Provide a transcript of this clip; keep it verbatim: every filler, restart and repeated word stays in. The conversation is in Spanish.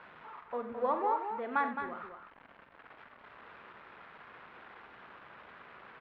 o Duomo de Mantua.